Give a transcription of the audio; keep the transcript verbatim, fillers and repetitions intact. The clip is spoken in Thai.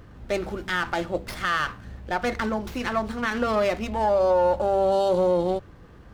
เป็นคุณอาไปหกฉากแล้วเป็นอารมณ์ซีนอารมณ์ทั้งนั้นเลยอ่ะพี่โบโอ้